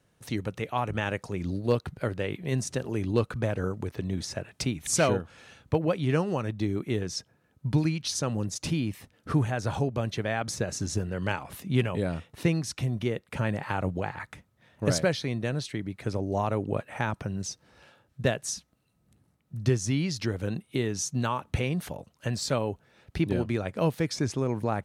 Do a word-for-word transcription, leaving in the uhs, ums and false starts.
healthier, but they automatically look, or they instantly look better with a new set of teeth. So, sure. But what you don't want to do is bleach someone's teeth who has a whole bunch of abscesses in their mouth. You know, yeah. things can get kind of out of whack, right. especially in dentistry, because a lot of what happens that's disease driven is not painful. And so people yeah. will be like, oh, fix this little black